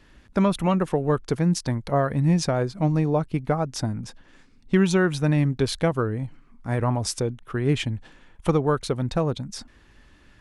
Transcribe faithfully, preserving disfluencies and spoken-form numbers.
The most wonderful works of instinct are, in his eyes, only lucky godsends. He reserves the name discovery, I had almost said creation, for the works of intelligence.